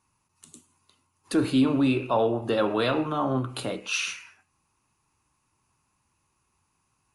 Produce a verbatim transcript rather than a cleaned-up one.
To him we owe the well-known catch.